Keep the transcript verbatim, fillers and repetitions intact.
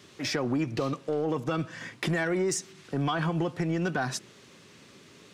Show we've done all of them. Canary is, in my humble opinion, the best.